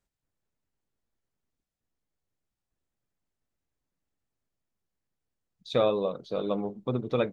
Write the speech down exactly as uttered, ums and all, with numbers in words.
ان شاء الله ان شاءالله المفروض البطوله